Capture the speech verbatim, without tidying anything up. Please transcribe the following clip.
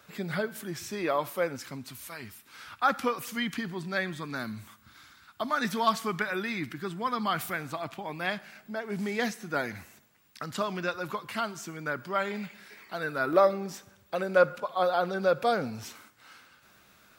we can hopefully see our friends come to faith. I put three people's names on them. I might need to ask for a bit of leave because one of my friends that I put on there met with me yesterday and told me that they've got cancer in their brain and in their lungs and in their and in their bones.